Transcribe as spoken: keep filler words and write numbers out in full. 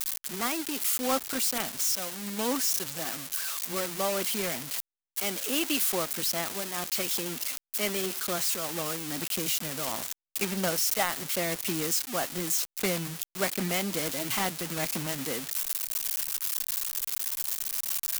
ninety-four percent, so most of them were low adherent, and eighty-four percent were not taking any cholesterol-lowering medication at all, even though statin therapy is what has been recommended and had been recommended.